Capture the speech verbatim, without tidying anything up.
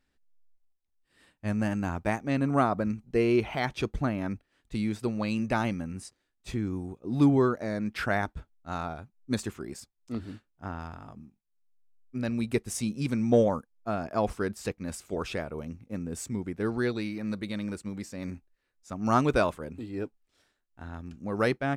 And then uh, Batman and Robin, they hatch a plan to use the Wayne Diamonds to lure and trap uh, Mister Freeze. Mm-hmm. Um, and then we get to see even more uh, Alfred sickness foreshadowing in this movie. They're really, in the beginning of this movie, saying something wrong with Alfred. Yep. Um, we're right back